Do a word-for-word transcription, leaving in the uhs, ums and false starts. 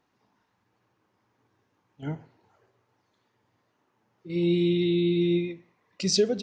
né? E que sirva de